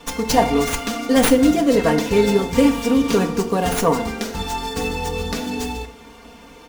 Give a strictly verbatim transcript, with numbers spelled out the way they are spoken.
Escucharlos, la semilla del Evangelio dé fruto en tu corazón.